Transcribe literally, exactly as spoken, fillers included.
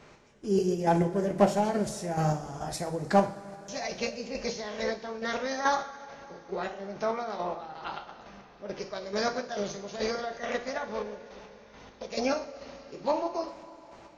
y al no poder pasar se ha, se ha volcado. O sea, hay quien dice que se ha reventado una rueda o ha reventado la otra. Porque cuando me he dado cuenta nos hemos salido de la carretera por un pequeño y pongo